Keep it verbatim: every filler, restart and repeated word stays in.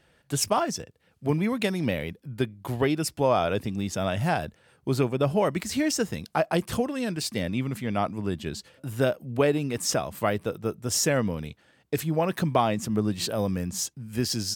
despise it. When we were getting married, the greatest blowout I think Lisa and I had was over the horror. Because here's the thing. I, I totally understand, even if you're not religious, the wedding itself, right? The, the, the ceremony. If you want to combine some religious elements, this is